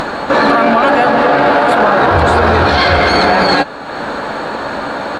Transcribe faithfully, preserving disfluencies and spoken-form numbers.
terang banget ya.